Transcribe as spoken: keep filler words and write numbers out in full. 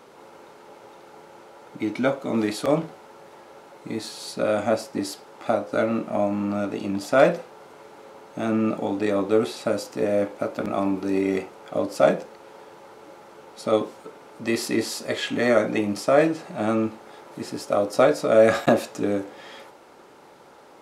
git lock on this one is uh, has this pattern on uh, the inside, and all the others has the pattern on the outside. So this is actually on the inside and this is the outside, so I have to